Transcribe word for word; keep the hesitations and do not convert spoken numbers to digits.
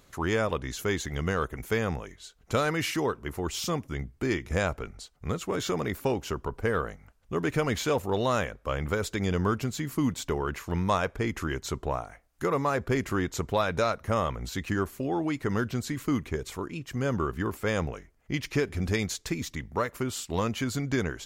realities facing American families. Time is short before something big happens, and that's why so many folks are preparing. They're becoming self-reliant by investing in emergency food storage from My Patriot Supply. Go to my patriot supply dot com and secure four-week emergency food kits for each member of your family. Each kit contains tasty breakfasts, lunches, and dinners